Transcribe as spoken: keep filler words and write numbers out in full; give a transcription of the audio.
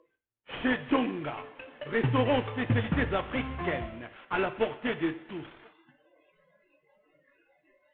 Chez Djonga, restaurant spécialités africaines à la portée de tous.